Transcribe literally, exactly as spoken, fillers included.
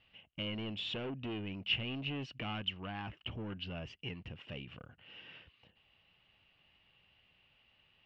and in so doing changes God's wrath towards us into favor.